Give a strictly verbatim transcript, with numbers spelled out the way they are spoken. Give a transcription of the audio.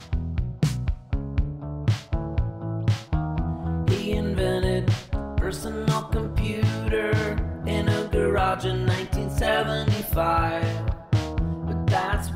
He invented personal computer in a garage in nineteen seventy-five. But that's